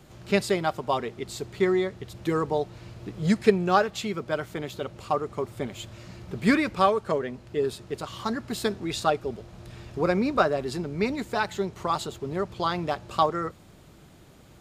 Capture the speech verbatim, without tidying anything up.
Can't say enough about it. It's superior, it's durable. You cannot achieve a better finish than a powder coat finish. The beauty of powder coating is it's one hundred percent recyclable. What I mean by that is in the manufacturing process, when they're applying that powder